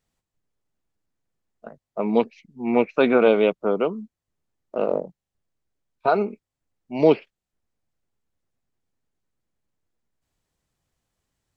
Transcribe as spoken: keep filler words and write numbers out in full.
Ben Muş, Muş'ta görev yapıyorum. Ee, Sen Muş.